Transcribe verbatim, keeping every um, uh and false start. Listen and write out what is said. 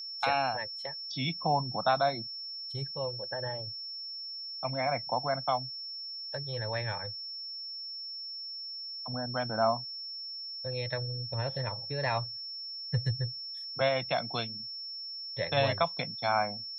Chắc A. là chắc. Trí khôn của ta đây. Trí khôn của ta đây. Ông nghe cái này có quen không? Tất nhiên là quen rồi. Ông nghe quen từ đâu? Tôi nghe trong còn lớp tôi học chứ ở đâu. B. Trạng Quỳnh. C. Trạng Quỳnh. Cốc Kiện Trài.